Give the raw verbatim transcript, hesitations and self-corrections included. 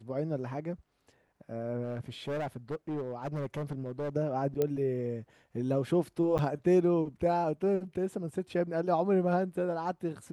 اسبوعين ولا حاجه، آه، في الشارع في الدقي، وقعدنا نتكلم في الموضوع ده، وقعد يقول لي لو شفته هقتله وبتاع. قلت له انت لسه ما نسيتش يا ابني؟ قال لي عمري ما هنسى، ده انا قعدت